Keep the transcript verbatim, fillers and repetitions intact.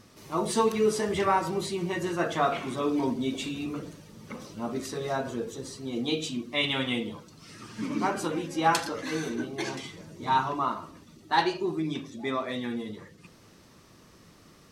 A usoudil jsem, že vás musím hned ze začátku zaujmout něčím, abych se vyjádřil přesně, něčím eňo něňo. A co víc, já to eňo něňo našel. Já ho mám. Tady uvnitř bylo eňo něňo.